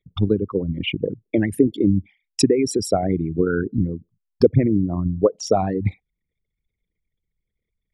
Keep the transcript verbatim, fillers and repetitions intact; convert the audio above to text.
political initiative. And I think in today's society where, you know, depending on what side